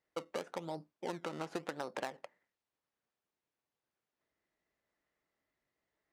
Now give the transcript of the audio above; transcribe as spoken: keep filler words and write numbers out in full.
Es como un tono súper neutral.